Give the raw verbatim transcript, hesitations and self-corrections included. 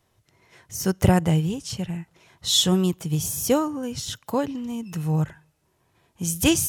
С утра до вечера шумит веселый школьный двор. Здесь